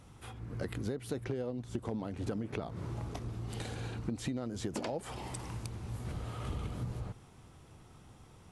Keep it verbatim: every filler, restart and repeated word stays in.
selbsterklärend, sie kommen eigentlich damit klar. Benzinhahn ist jetzt auf.